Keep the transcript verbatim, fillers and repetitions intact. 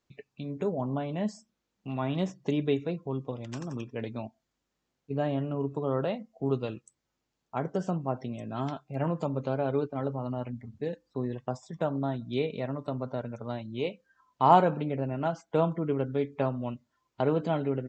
into one minus minus three by five whole power n நம்மளுக்கு கிடைக்கும். இதான் n உறுப்புகளோட கூடுதல். அடுத்த சம் பார்த்தீங்கன்னா இருநூத்தி ஐம்பத்தாறு அறுபத்தி நாலு பதினாறுன்னு இருக்கு. ஸோ இதில் ஃபர்ஸ்ட் டேர்ம் தான் ஏ, இரநூத்தி ஐம்பத்தாறுங்கிறது தான் ஏ. ஆர் அப்படிங்கிறது என்னன்னா term two divide by term one, அறுபத்தி நாலு டிவைட்